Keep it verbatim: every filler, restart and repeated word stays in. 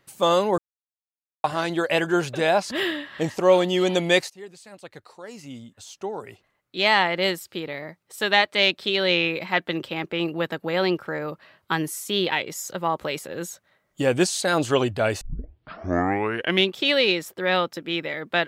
phone or behind your editor's desk and throwing you in the mix here. This sounds like a crazy story. Yeah, it is, Peter. So that day, Keely had been camping with a whaling crew on sea ice, of all places. Yeah, this sounds really dicey. I mean, Keely is thrilled to be there, but